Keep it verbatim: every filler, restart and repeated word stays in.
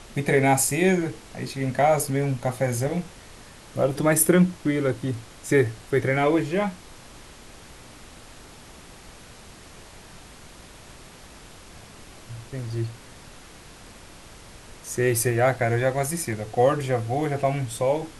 Fui treinar cedo, aí cheguei em casa, tomei um cafezão. Agora eu tô mais tranquilo aqui. Você foi treinar hoje já? Entendi. Sei, sei. Ah, cara, eu já gosto de cedo. Acordo, já vou, já tomo um sol.